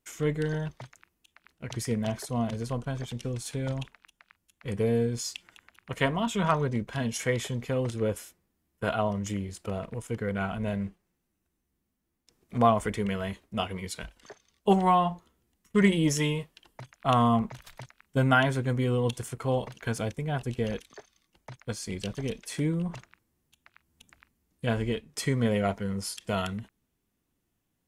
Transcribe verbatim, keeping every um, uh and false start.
trigger. Like we see the next one. Is this one penetration kills too? It is. Okay, I'm not sure how I'm going to do penetration kills with the L M Gs, but we'll figure it out. And then Modern Warfare two melee, not going to use it. Overall, pretty easy. Um, the knives are going to be a little difficult because I think I have to get, let's see, I have to get two, yeah, I have to get two melee weapons done.